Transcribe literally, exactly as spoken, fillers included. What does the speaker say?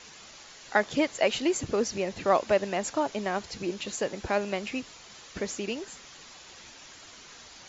Are kids actually supposed to be enthralled by the mascot enough to be interested in parliamentary proceedings?